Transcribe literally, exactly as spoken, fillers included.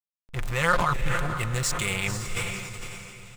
If there are people in this game